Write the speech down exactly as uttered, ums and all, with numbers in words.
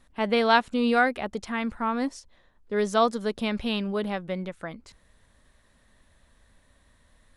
Had they left New York at the time promised, the result of the campaign would have been different.